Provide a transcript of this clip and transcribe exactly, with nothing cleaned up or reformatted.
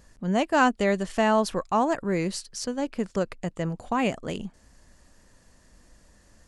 When they got there, the fowls were all at roost, so they could look at them quietly.